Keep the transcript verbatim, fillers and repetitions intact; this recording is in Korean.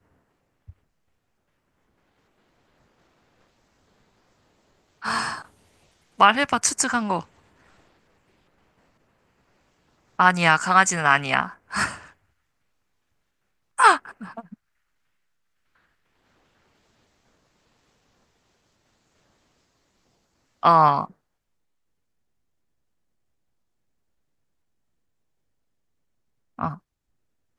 말해봐, 추측한 거. 아니야, 강아지는 아니야. 어, 어.